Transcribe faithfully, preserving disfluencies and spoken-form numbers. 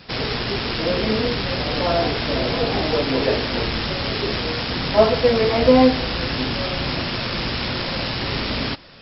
Positive, negative.